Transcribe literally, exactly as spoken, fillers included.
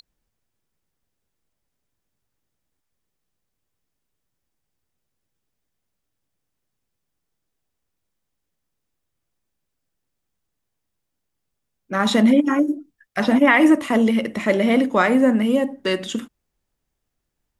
عشان هي عايزة عشان هي عايزة تحلها تحلها لك، وعايزة ان هي ت- تشوف